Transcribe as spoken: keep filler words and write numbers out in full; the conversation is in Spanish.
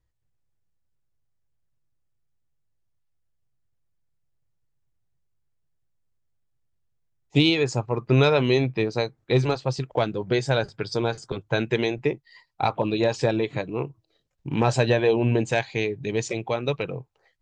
Sí, desafortunadamente, o sea, es más fácil cuando ves a las personas constantemente a cuando ya se alejan, ¿no? Más allá de un mensaje de vez en cuando, pero